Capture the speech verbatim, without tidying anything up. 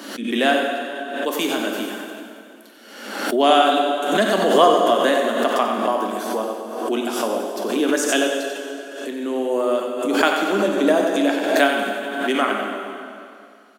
في البلاد وفيها ما فيها. وهناك مغالطة دائما تقع من بعض الإخوة والأخوات، وهي مسألة أنه يحاكمون البلاد إلى حكامهم، بمعنى